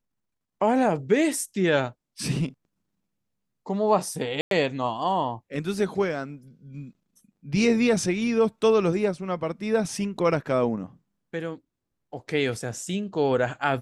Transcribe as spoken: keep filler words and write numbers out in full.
¡A la bestia! Sí. ¿Cómo va a ser? No. Entonces juegan diez días seguidos, todos los días una partida, cinco horas cada uno. Pero, ok, o sea, cinco horas a